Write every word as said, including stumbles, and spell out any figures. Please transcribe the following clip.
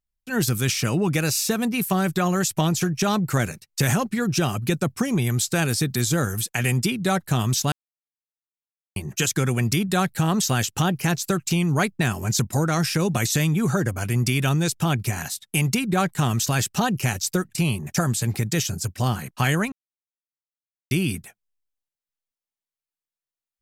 Listeners of this show will get a seventy-five dollars sponsored job credit to help your job get the premium status it deserves at Indeed.com slash Just go to Indeed.com slash Podcast thirteen right now and support our show by saying you heard about Indeed on this podcast. Indeed.com slash Podcast thirteen. Terms and conditions apply. Hiring? Indeed.